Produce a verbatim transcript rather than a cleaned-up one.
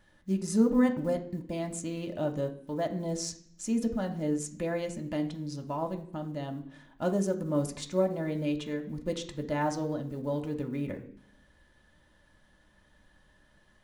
The exuberant wit and fancy of the Philetonist seized upon his various inventions, evolving from them others of the most extraordinary nature with which to bedazzle and bewilder the reader.